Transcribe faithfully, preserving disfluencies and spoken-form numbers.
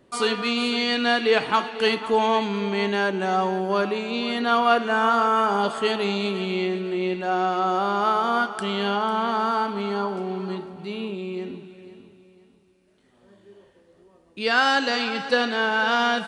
ناصبين لحقكم من الأولين والآخرين إلى قيام يوم الدين. يا ليتنا